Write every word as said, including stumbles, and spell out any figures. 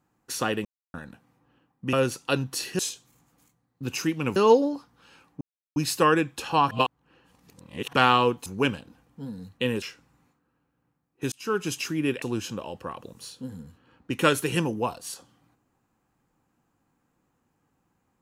exciting turn. Because until the treatment of Will, we started talking about women mm. in his his church is treated as a solution to all problems. Mm. Because to him it was.